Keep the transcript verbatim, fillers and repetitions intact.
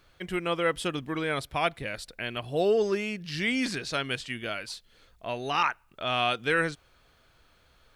Into another episode of the Brutally Honest Podcast, and holy Jesus, I missed you guys a lot. Uh, there has